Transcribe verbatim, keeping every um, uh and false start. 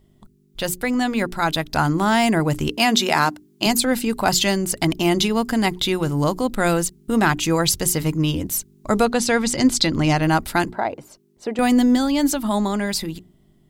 Just bring them your project online or with the Angie app, answer a few questions, and Angie will connect you with local pros who match your specific needs. Or book a service instantly at an upfront price. So join the millions of homeowners who